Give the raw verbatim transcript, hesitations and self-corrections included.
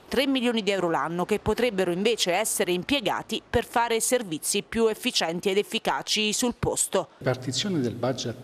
tre milioni di euro l'anno che potrebbero invece essere impiegati per fare servizi più efficienti ed efficaci sul posto. La ripartizione del budget